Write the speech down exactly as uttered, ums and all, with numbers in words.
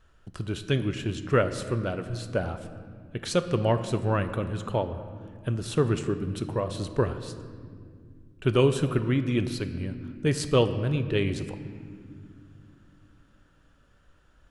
to distinguish his dress from that of his staff, except the marks of rank on his collar and the service ribbons across his breast. To those who could read the insignia, they spelled many days of